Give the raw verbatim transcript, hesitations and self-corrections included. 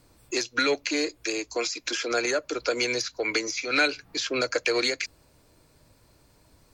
es bloque de constitucionalidad, pero también es convencional. Es una categoría que